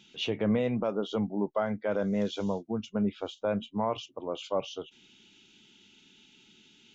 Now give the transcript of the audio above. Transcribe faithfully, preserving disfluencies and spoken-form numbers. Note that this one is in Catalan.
L'aixecament va desenvolupar encara més amb alguns manifestants morts per les forces.